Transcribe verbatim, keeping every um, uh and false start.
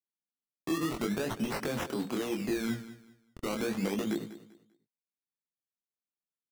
It is the best distance to play this brothers by the bay.